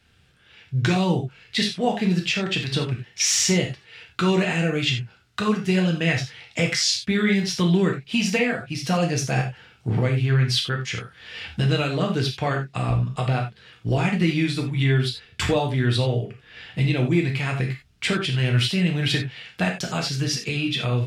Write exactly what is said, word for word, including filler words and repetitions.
Go. Just walk into the church if it's open. Sit. Go to adoration. Go to daily mass. Experience the Lord. He's there. He's telling us that right here in Scripture. And then I love this part um, about why did they use the years twelve years old? And, you know, we in the Catholic Church and the understanding, we understand that to us is this age of